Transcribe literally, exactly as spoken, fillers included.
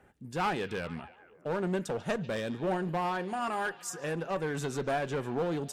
Diadem, ornamental headband worn by monarchs and others as a badge of royalty.